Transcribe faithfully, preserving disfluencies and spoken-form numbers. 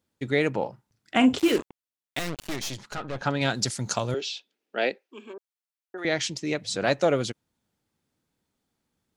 degradable. And cute. And cute. She's they're coming out in different colors, right? Mm-hmm. Your reaction to the episode. I thought it was a